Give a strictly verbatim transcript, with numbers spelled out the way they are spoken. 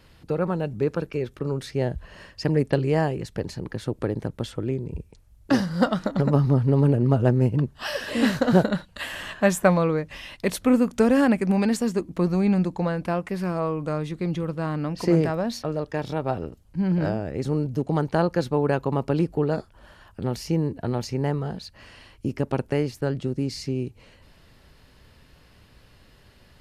Torre m'ha anat bé perquè es pronuncia, sembla italià, i es pensen que sóc parent del Pasolini. No, no, no m'ha anat malament. Està molt bé. Ets productora, en aquest moment estàs produint un documental que és el de Joaquim Jordà, no? Em comentaves? Sí, el del cas Raval. Uh-huh. uh, és un documental que es veurà com a pel·lícula en, el cin en els cinemes i que parteix del judici